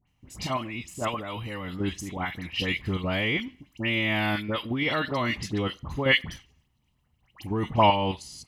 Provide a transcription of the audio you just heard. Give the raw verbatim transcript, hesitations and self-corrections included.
It's Tony Soto here with Lucy Whack and Shake Kool-Aid, and we are going to do a quick RuPaul's